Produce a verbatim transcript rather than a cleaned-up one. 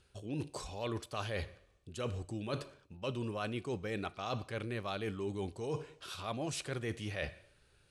خون کھول اٹھتا ہے جب حکومت بدعنوانی کو بے نقاب کرنے والے لوگوں کو خاموش کر دیتی ہے۔